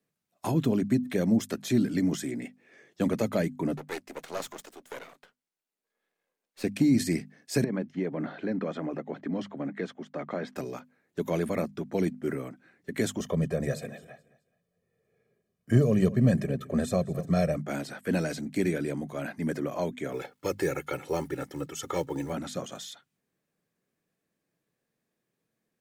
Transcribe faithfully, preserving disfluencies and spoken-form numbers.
Auto oli pitkä ja musta Chill-limusiini, jonka takaikkunat peittivät laskostetut verhot. Se kiisi Seremetjevon lentoasemalta kohti Moskovan keskustaa kaistalla, joka oli varattu politbyroon ja keskuskomitean jäsenelle. Yö oli jo pimentynyt, kun he saapuivat määränpäänsä venäläisen kirjailijan mukaan nimetyllä aukiolle Patriarkan lampina tunnetussa kaupungin vanhassa osassa.